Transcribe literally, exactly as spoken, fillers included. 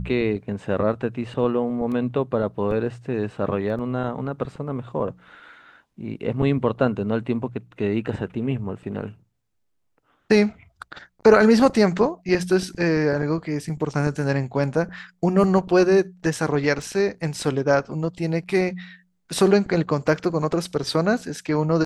que, que encerrarte a ti solo un momento para poder este, desarrollar una, una persona mejor. Y es muy importante, ¿no? El tiempo que, que dedicas a ti mismo al final. Sí, pero al mismo tiempo, y esto es eh, algo que es importante tener en cuenta, uno no puede desarrollarse en soledad, uno tiene que, solo en el contacto con otras personas es que uno